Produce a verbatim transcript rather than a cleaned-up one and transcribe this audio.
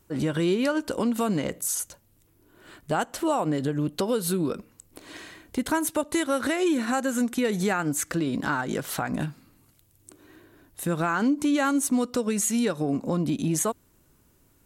geregelt und vernetzt. Dat war nicht de lutere Sue. Die Transportiererei hatte sind hier ganz klein angefangen. Voran die ganz Motorisierung und die Isar